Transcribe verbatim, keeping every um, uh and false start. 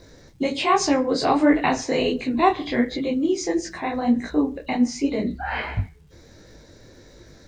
Le Chasseur was offered as a competitor to the Nissan Skyline Coupe and Sedan.